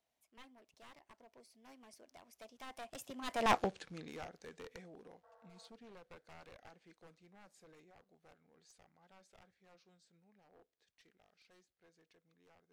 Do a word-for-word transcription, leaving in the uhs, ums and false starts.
Mai mult chiar, a propus noi măsuri de austeritate estimate la opt miliarde de euro. Măsurile pe care ar fi continuat să le ia guvernul Samaras ar fi ajuns nu la opt, ci la șaisprezece miliarde